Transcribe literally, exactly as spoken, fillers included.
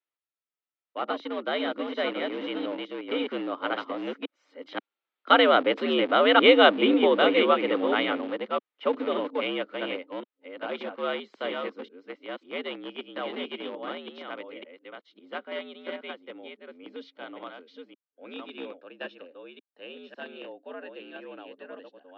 私の大学時代の友人の A 君の話です。彼は別に家が貧乏というわけでもないあの極度の倹約家で、外食は一切せず、家で握ったおにぎりを毎日食べて、居酒屋に連れて行っても水しか飲まず、おにぎりを取り出して店員さんに怒られているような男でした。